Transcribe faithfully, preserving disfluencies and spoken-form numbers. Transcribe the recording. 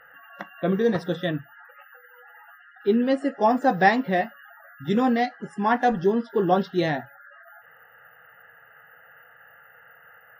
Coming to the next question, इनमें से कौन सा बैंक है जिन्होंने स्मार्ट अप जोन्स को लॉन्च किया है?